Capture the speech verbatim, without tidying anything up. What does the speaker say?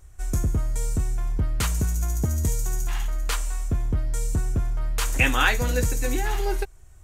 Am I going to listen to them? Yeah, I'm going to listen.